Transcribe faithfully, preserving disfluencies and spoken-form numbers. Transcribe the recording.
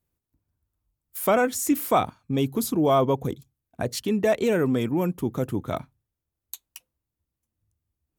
Farar siffa mai kusurwa bakwai a cikin da'irar mai ruwan toka-toka.